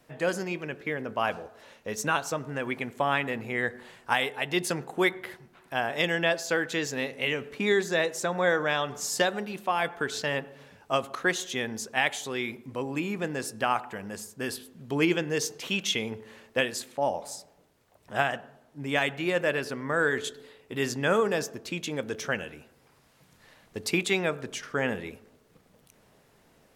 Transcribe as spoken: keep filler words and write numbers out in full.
It doesn't even appear in the Bible. It's not something that we can find in here. I, I did some quick uh, internet searches, and it, it appears that somewhere around seventy-five percent of Christians actually believe in this doctrine, this, this believe in this teaching that is false. Uh, the idea that has emerged, it is known as the teaching of the Trinity. The teaching of the Trinity.